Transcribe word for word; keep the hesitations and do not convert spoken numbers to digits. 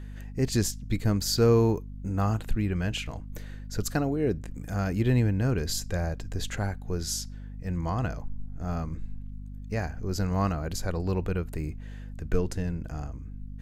it just becomes so not three-dimensional. So it's kind of weird. Uh, you didn't even notice that this track was in mono. Um, yeah, it was in mono. I just had a little bit of the, the built-in um,